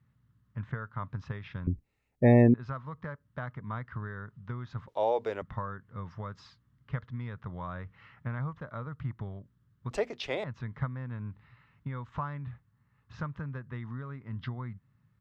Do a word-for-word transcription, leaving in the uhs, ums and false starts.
and fair compensation. And as I've looked at back at my career, those have all been a part of what's kept me at the Y. And I hope that other people will take a chance and come in and, you know, find something that they really enjoy